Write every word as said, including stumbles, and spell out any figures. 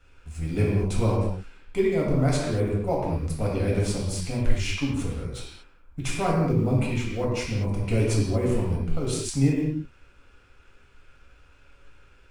eleven or twelve, getting out the masquerade of goblins by the aid of some scampish schoolfellows, which frightened the monkish watchmen of the gates away from their posts nearly.